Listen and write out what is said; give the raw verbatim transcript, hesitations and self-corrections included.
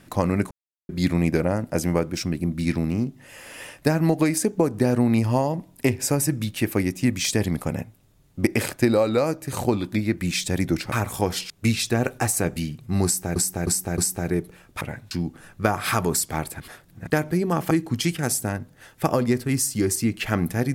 کانون بیرونی دارن، از این بعد بهشون بگیم بیرونی، در مقایسه با درونی ها احساس بیکفایتی بیشتری میکنن، به اختلالات خلقی بیشتری دچار، پرخاش بیشتر، عصبی، مضطرب مضطرب پرنجو و حواس پرتن. در پی موفقیت کوچیک هستن، فعالیت‌های سیاسی کمتری